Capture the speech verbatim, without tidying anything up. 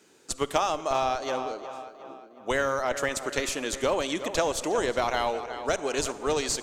It's become, uh, you know, where uh, transportation is going. You could tell a story about how Redwood isn't really